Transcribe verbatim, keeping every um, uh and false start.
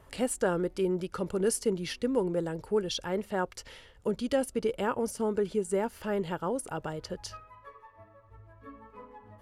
Orchester, mit denen die Komponistin die Stimmung melancholisch einfärbt und die das W D R-Ensemble hier sehr fein herausarbeitet.